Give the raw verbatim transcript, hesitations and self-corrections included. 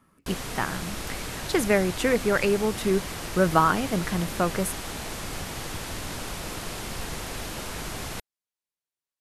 있다. Which is very true. If you're able to revive and kind of focus